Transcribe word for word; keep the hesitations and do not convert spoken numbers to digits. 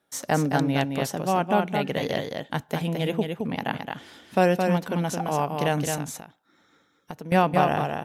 ända ner på så här vardagliga grejer. Att det att hänger det ihop med det. Förut har man kunnat så avgränsa. Att om jag bara